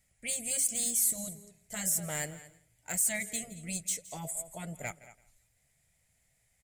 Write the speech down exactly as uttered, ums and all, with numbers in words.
previously sued Tasman, asserting breach of contract.